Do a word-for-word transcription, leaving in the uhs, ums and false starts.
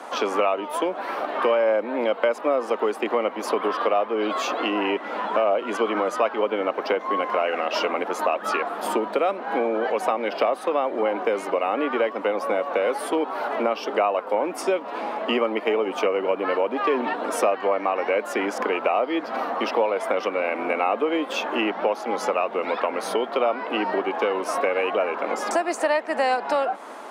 Še Zdravicu. To je pesma za koju stihove napisao Duško Radović i izvodimo je svake godine na početku i na kraju naše manifestacije. Sutra u osamnaest časova u M T S dvorani, direktna prenos na R T S-u, naš gala koncert. Ivan Mihajlović je ove godine voditelj sa dvoje male dece, Iskra i David, iz škole Snežane Nenadović i posebno se radujemo tome sutra i budite uz T V i gledajte nas. Šta biste rekli da je to